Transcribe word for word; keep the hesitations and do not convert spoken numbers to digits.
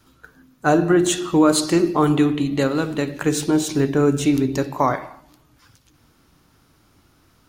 Albridge, who was still on duty, developed a Christmas liturgy with the choir.